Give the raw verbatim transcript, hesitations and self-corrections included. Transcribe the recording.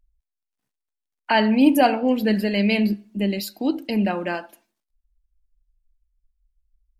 Al mig alguns dels elements de l'escut en daurat.